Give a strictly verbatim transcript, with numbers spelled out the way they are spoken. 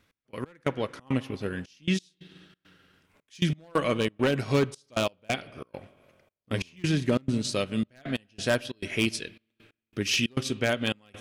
Well, I read a couple of comics with her, and she's she's more of a Red Hood style Batgirl. Like, she uses guns and stuff, and Batman just absolutely hates it. But she looks at Batman like